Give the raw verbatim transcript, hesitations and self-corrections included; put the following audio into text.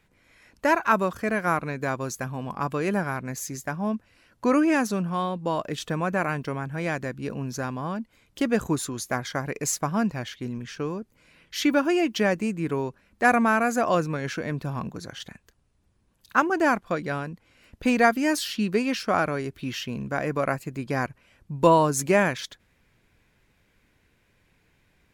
در اواخر قرن دوازدهم و اوایل قرن سیزدهم گروهی از اونها با اجتماع در انجمن‌های ادبی اون زمان که به خصوص در شهر اصفهان تشکیل می‌شد، شیوه‌های جدیدی رو در معرض آزمایش و امتحان گذاشتند. اما در پایان پیروی از شیوه شعرای پیشین و عبارت دیگر بازگشت